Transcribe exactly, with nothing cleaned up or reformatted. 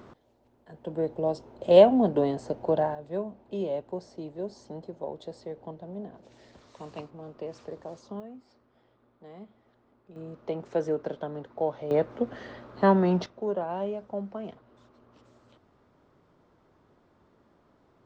A tuberculose é uma doença curável e é possível sim que volte a ser contaminada. Então tem que manter as precauções, né? E tem que fazer o tratamento correto, realmente curar e acompanhar.